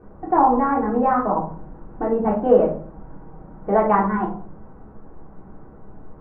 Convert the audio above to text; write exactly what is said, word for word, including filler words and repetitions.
ก็จองได้นะไม่ยากหรอกมันมีแพ็กเกจจะจัดการให้